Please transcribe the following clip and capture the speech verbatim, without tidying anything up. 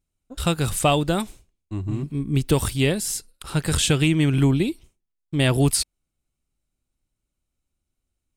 אחר כך פאודה, מתוך יס, אחר כך שרים עם לולי, מערוץ